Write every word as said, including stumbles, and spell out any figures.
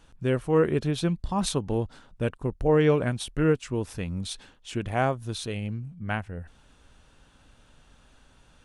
Therefore it is impossible that corporeal and spiritual things should have the same matter.